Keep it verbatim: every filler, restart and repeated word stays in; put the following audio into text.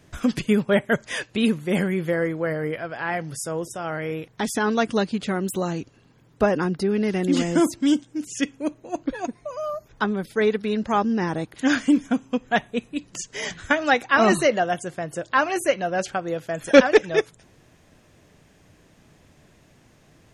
Beware, be very, very wary of, I'm so sorry. I sound like Lucky Charms Light, but I'm doing it anyways. Yeah, me too. I'm afraid of being problematic. I know, right? I'm like, I'm oh. going to say, no, that's offensive. I'm going to say, no, that's probably offensive. I don't know.